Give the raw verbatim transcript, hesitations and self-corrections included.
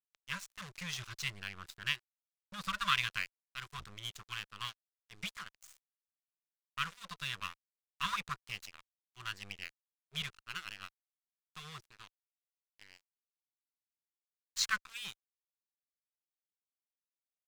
安くてもきゅうじゅうはちえんになりましたね。でもそれでもありがたい。アルフォートミニチョコレートのビターです。アルフォートといえば青いパッケージがおなじみで、ミルクかなあれがと思うんですけど、えー、四角い